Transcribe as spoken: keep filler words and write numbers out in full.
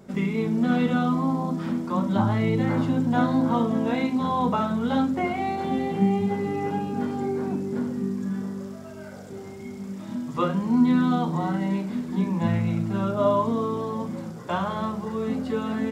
Tìm nơi đâu còn lại đây chút nắng hồng ngây ngô bằng lặng tiếng. Vẫn nhớ hoài những ngày thơ ấu ta vui chơi.